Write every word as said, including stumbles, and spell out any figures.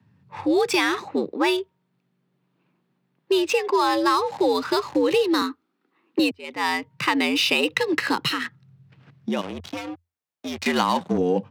狐假虎威。你见过老虎和狐狸吗？你觉得它们谁更可怕？有一天，一只老虎